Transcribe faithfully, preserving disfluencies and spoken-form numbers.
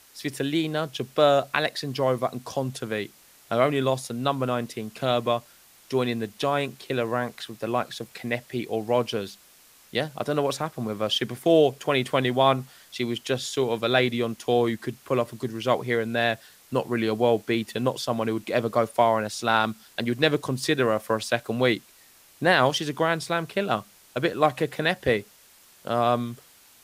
Svitolina, Jabeur, Alexandrova and Kontaveit. Her only loss to number nineteen Kerber, joining the giant killer ranks with the likes of Kanepi or Rogers. Yeah, I don't know what's happened with her. She before twenty twenty-one, she was just sort of a lady on tour who could pull off a good result here and there. Not really a world beater, not someone who would ever go far in a slam, and you'd never consider her for a second week. Now she's a Grand Slam killer, a bit like a Kanepi. Um,